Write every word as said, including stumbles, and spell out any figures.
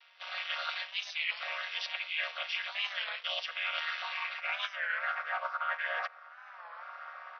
Ultraman.